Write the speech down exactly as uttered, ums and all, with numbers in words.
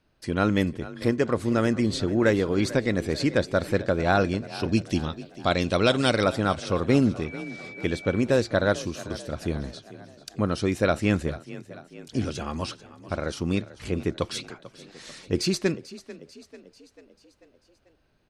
Emocionalmente, gente profundamente insegura y egoísta que necesita estar cerca de alguien, su víctima, para entablar una relación absorbente que les permita descargar sus frustraciones. Bueno, eso dice la ciencia, y los llamamos, para resumir, gente tóxica. Existen...